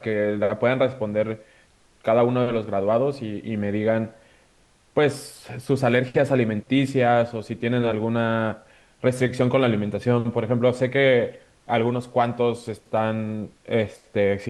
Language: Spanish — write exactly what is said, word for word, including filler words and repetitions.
que la puedan responder cada uno de los graduados y, y me digan pues sus alergias alimenticias o si tienen alguna restricción con la alimentación. Por ejemplo, sé que algunos cuantos están este,